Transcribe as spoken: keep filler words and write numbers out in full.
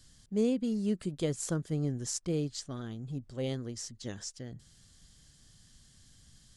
Maybe you could get something in the stage line, he blandly suggested.